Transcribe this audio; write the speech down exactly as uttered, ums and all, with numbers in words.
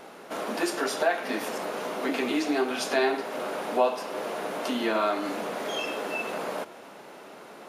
With this perspective, we can easily understand what the um,